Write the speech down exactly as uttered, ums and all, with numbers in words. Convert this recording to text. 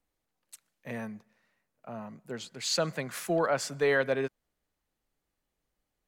And um, there's there's something for us there that is